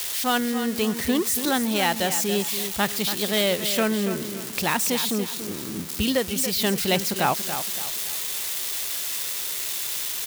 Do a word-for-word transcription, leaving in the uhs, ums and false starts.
Von den Künstlern her, dass sie praktisch ihre schon klassischen Bilder, die sie schon vielleicht sogar auch